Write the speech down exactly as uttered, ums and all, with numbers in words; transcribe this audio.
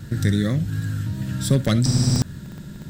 தெரியும். ஸோ பஞ்ச